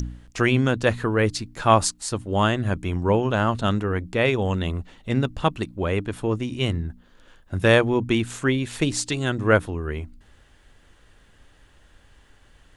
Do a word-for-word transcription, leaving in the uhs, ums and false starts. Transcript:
Dreamer-decorated casks of wine had been rolled out under a gay awning in the public way before the inn, and there will be free feasting and revelry.